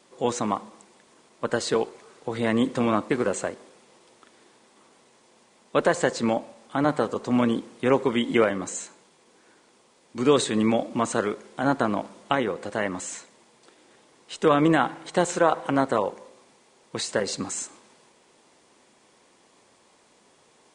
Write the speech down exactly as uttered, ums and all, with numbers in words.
王様、私をお部屋に伴ってください。私たちもあなたと共に喜び祝います。ブドウ酒にも勝るあなたの愛をたたえます。人は皆ひたすらあなたをお慕いします。